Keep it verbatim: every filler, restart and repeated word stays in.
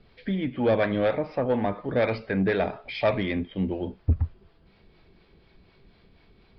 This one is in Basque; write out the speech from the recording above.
Espiritua baino errazago makurrarazten dela sarri entzun dugu.